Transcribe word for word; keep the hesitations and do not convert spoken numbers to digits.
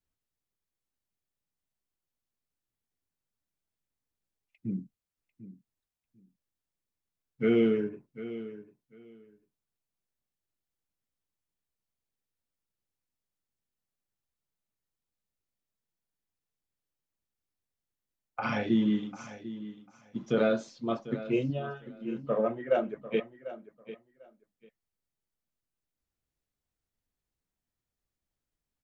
Mm, mm, mm. Eh, eh, eh. Ay, sí. Y tú eras más pequeña y el perro era muy grande, ¿o qué?